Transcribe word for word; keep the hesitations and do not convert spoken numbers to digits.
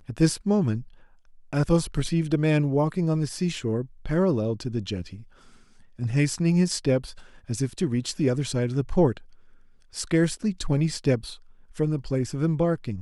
At this moment, Athos perceived a man walking on the seashore parallel to the jetty, and hastening his steps as if to reach the other side of the port, scarcely twenty steps from the place of embarking.